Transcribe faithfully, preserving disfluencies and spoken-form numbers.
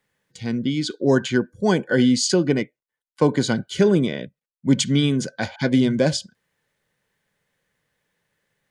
attendees? Or to your point, are you still going to focus on killing it, which means a heavy investment?